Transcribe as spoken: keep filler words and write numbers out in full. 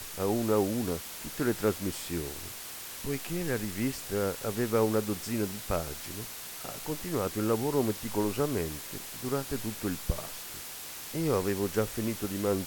a una a una tutte le trasmissioni. Poiché la rivista aveva una dozzina di pagine, ha continuato il lavoro meticolosamente durante tutto il pasto. Io avevo già finito di mangiare